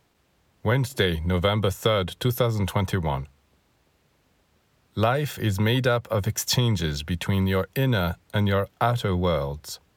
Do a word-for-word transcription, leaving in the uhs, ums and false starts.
Wednesday, November third, two thousand twenty-one. Life is made up of exchanges between your inner and your outer worlds.